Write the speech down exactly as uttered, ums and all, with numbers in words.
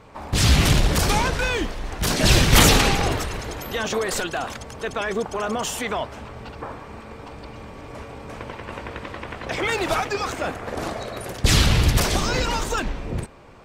Bien joué, soldats. Préparez-vous pour la manche suivante. احميني بعد مخزن. غير مخزن.